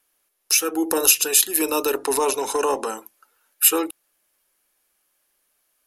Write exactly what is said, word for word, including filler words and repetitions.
"Przebył pan szczęśliwie nader poważną chorobę, wszelkie